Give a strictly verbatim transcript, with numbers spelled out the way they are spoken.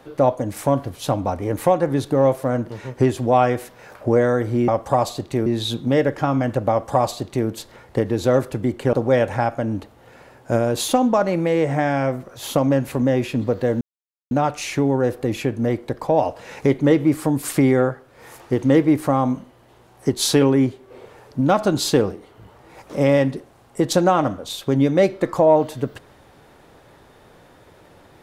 up in front of somebody, in front of his girlfriend, mm-hmm. his wife, where he a prostitute. He's made a comment about prostitutes. They deserve to be killed the way it happened. Uh, somebody may have some information, but they're not sure if they should make the call. It may be from fear. It may be from, it's silly. Nothing silly. And it's anonymous. When you make the call to the